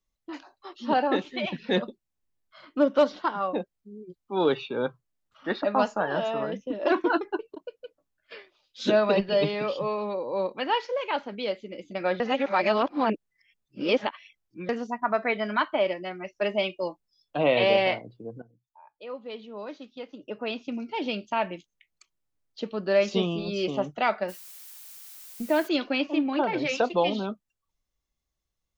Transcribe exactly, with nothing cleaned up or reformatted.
Foram cinco no total. Poxa, deixa eu é passar bastante. essa, vai. Não, mas aí eu, o, o... Mas eu acho legal, sabia? Esse, esse negócio de reserva vaga é louco, mano. Isso. Mas você acaba perdendo matéria, né? Mas, por exemplo... É, é verdade, verdade. Eu vejo hoje que, assim, eu conheci muita gente, sabe? Tipo, durante sim, esse, sim. essas trocas. Então, assim, eu conheci muita Cara, gente... Isso é bom, que... né?